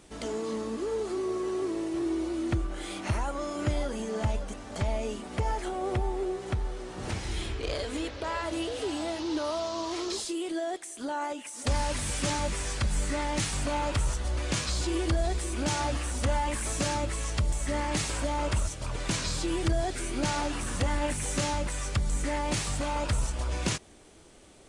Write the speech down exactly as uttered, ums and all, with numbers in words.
I would really like to take that home. Everybody here knows she looks like sex, sex, sex, sex. She looks like sex, sex, sex, sex. She looks like sex, sex, sex, sex.